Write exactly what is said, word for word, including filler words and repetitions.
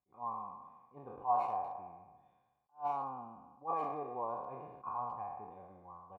um, in the podcasting, um, what I did was I just contacted everyone. Like